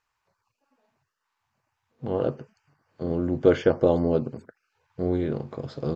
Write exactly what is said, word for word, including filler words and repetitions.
Voilà, on le loue pas cher par mois, donc oui, encore ça va.